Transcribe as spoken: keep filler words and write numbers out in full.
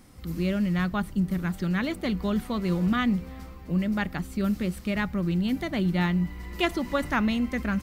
tuvieron en aguas internacionales del Golfo de Omán una embarcación pesquera proveniente de Irán que supuestamente transportaba